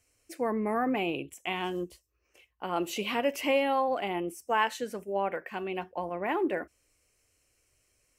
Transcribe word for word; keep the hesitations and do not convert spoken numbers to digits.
were mermaids, and um, she had a tail and splashes of water coming up all around her.